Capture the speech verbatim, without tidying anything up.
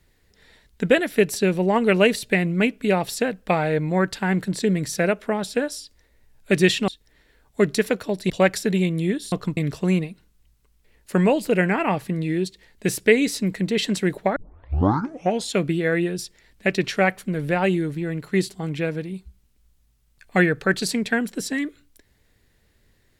The benefits of a longer lifespan might be offset by a more time-consuming setup process, additional or difficulty, complexity in use, and cleaning. For molds that are not often used, the space and conditions required will also be areas that detract from the value of your increased longevity. Are your purchasing terms the same?